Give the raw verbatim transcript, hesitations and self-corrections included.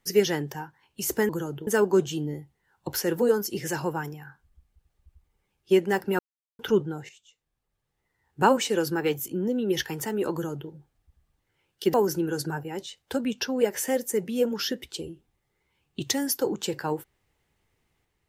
zwierzęta i spędzał ogrodu, spędzał godziny, obserwując ich zachowania. Jednak miał trudność. Bał się rozmawiać z innymi mieszkańcami ogrodu. Kiedy bał z nim rozmawiać, Tobi czuł, jak serce bije mu szybciej i często uciekał.